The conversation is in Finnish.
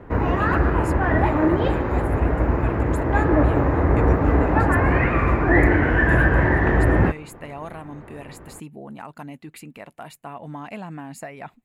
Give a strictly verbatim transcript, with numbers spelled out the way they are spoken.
Ja oravan pyörästä sivuun ja alkaneet yksinkertaistaa omaa elämäänsä ja